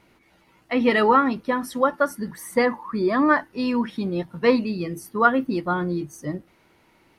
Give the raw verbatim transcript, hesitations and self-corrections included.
agraw-a yekka s waṭas deg usaki i yukin iqbayliyen s twaɣit yeḍran yid-sen